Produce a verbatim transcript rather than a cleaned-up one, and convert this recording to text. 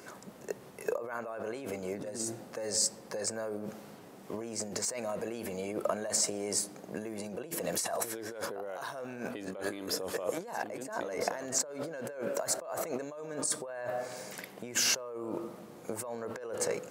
around I Believe in You, there's mm-hmm. there's there's no reason to sing I Believe in You unless he is losing belief in himself. That's exactly right. Um, He's backing himself up. Yeah, exactly. And so, you know, there, I, suppose, I think the moments where you show vulnerability